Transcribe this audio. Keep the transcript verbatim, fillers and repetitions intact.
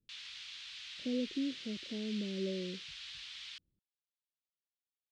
Quality Hotel Marlow